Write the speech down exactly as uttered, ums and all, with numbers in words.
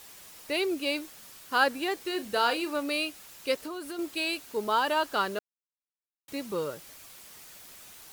تٔمۍ گیٚوۍ ہادِیہ تہٕ دایہ ومے کیتھوزھم کے کمارا کانو تہِ بٲتھ۔